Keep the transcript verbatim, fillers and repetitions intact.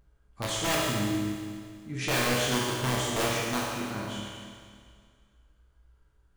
I'll swear to you, you shall receive the consolation that you ask.